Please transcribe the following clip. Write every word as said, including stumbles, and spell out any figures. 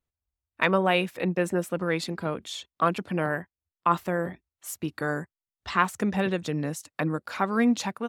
I'm a life and business liberation coach, entrepreneur, author, speaker, past competitive gymnast, and recovering checklist